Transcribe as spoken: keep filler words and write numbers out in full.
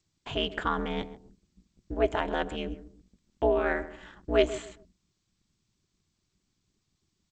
hate comment with I love you, or with